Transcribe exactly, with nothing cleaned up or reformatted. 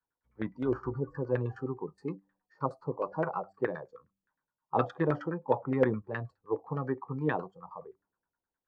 প্রীতি ও শুভেচ্ছা জানিয়ে শুরু করছি স্বাস্থ্য কথার আজকের আয়োজন। আজকের আসরে ককলিয়ার ইমপ্ল্যান্ট রক্ষণাবেক্ষণ নিয়ে আলোচনা হবে।